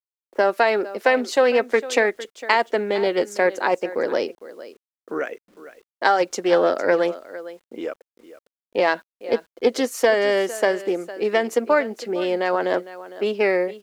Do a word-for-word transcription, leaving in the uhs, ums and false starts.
So if I'm so if, if I'm showing if up for church, for church at the minute at it starts, it I think we're late. We're late. Right, right. I like to be I a little like early. A little early. Yep, yep. Yeah, yeah. It it just uh, it just, uh, says the says event's the important event's to me, and I want to be here